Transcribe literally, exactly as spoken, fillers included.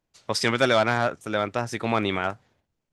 O siempre te levantas, te levantas así como animada.